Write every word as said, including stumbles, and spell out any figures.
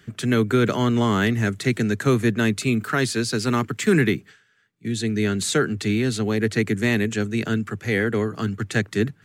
to no good online have taken the COVID nineteen crisis as an opportunity, using the uncertainty as a way to take advantage of the unprepared or unprotected.